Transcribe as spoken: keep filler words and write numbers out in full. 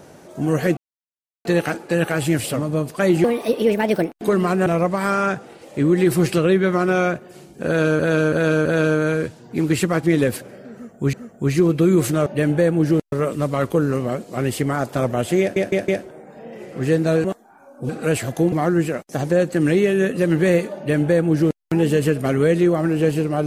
ومروحين طريقة طريقة عشرين في الشهر ما بقى يجي يجي بعد يكون كل معنا ربعة يولي فوش الغريبة معنا يمكن سبعة آلاف ويجوا ضيوفنا جنبه موجود ربع الكل على اجتماعاتنا ربع شيء وجينا رئيس حكومة مع تحضيرات تمرية جنبه جنبه موجود عملنا جلسات مع الوالي وعملنا جلسات مع